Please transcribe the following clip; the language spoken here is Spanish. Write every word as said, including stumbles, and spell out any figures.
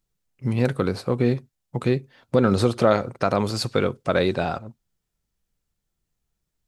Miércoles, ok, ok. Bueno, nosotros tra- tardamos eso, pero para ir a